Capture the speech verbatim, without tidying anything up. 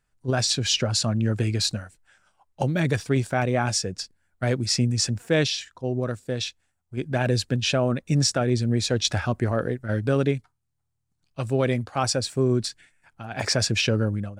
lesser stress on your vagus nerve. omega three fatty acids, right? We've seen these in fish, cold water fish. We, that has been shown in studies and research to help your heart rate variability. Avoiding processed foods, uh, excessive sugar, we know that.